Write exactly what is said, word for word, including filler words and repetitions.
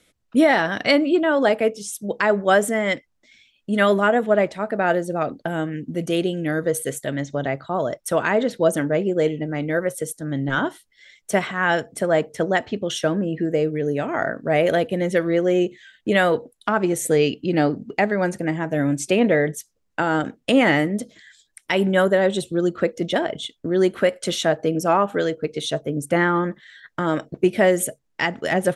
Yeah. And, you know, like I just, I wasn't, you know, a lot of what I talk about is about um, the dating nervous system is what I call it. So I just wasn't regulated in my nervous system enough to have to like to let people show me who they really are. Right. Like, and is it really, you know, obviously, you know, everyone's going to have their own standards. Um, and I know that I was just really quick to judge, really quick to shut things off, really quick to shut things down. Um, because as a